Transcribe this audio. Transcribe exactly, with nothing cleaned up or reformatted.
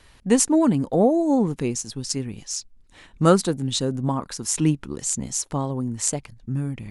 This morning all the faces were serious. Most of them showed the marks of sleeplessness following the second murder.